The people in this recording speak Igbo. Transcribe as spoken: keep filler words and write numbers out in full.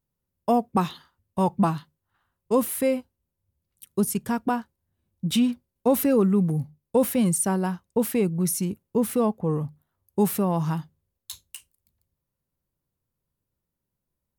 ọkpa ọkpa ofe osikapa ji ofe olugbu ofe nsala ofe egusi ofe ọkwụrụ ofe ọha